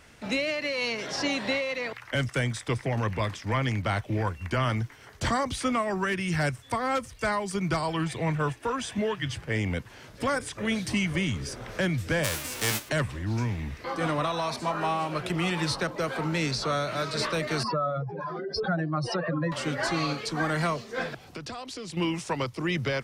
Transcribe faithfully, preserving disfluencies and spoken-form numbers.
Did it. She did it. And thanks to former Bucs running back Warrick Dunn, Thompson already had five thousand dollars on her first mortgage payment, flat screen T Vs, and beds in every room. You know, when I lost my mom, a community stepped up for me, so I, I just think it's, uh, it's kind of my second nature to, to want to help. The Thompsons moved from a three-bed